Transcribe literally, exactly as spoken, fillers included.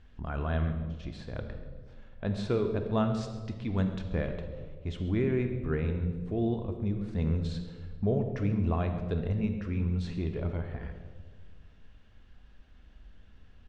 "My lamb," she said. And so at last Dickie went to bed, his weary brain full of new things, more dreamlike than any dreams he had ever had.